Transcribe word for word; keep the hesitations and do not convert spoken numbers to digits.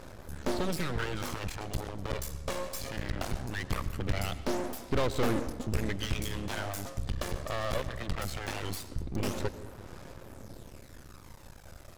So I'm just going to raise the threshold a little bit to make up for that. You could also bring the gain in down. Uh, over compressor is a little click.